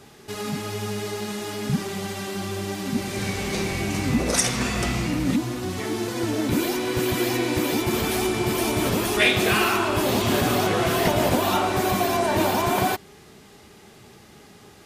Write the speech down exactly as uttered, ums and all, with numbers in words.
Great job!